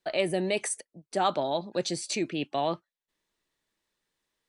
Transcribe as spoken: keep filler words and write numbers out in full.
is a mixed double, which is two people.